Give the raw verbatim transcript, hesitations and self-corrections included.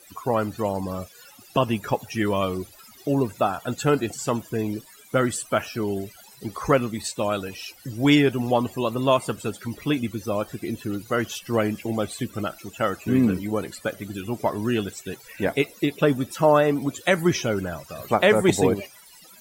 crime drama, buddy cop duo, all of that, and turned it into something very special, incredibly stylish, weird and wonderful. Like the last episode's completely bizarre. Took it into a very strange, almost supernatural territory mm. that you weren't expecting because it was all quite realistic. Yeah. It, it played with time, which every show now does. Flat every single. Boy.